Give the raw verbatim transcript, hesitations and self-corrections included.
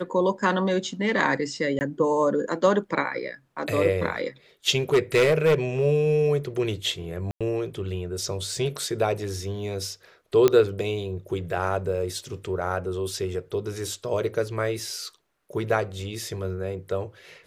colocar no meu itinerário esse aí. Adoro, adoro praia, adoro praia. Cinque Terre é muito bonitinha, é muito linda. São cinco cidadezinhas, todas bem cuidadas, estruturadas, ou seja, todas históricas, mas cuidadíssimas, né? Então,